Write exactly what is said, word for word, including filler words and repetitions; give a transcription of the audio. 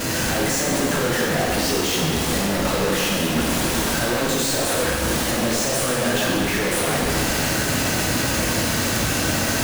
I accept the perfect accusation and my public shame. I want to suffer, and my suffering I shall be purified.